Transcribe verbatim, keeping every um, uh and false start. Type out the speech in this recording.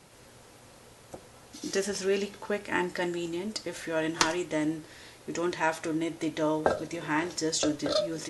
This is really quick and convenient. If you are in a hurry, then you don't have to knit the dough with your hand, just to use the